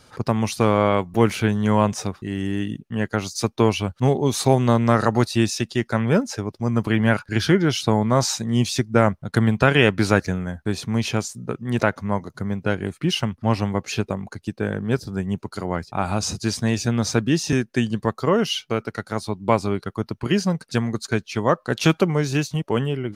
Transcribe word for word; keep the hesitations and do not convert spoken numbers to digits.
потому что больше нюансов, и мне кажется, тоже. Ну, условно, на работе есть всякие конвенции. Вот мы, например, решили, что у нас не всегда комментарии обязательны. То есть мы сейчас не так много комментариев пишем, можем вообще там какие-то методы не покрывать. А, соответственно, если на собесе ты не покроешь, то это как раз вот базовый какой-то признак, где могут сказать: чувак, а что-то мы здесь не поняли,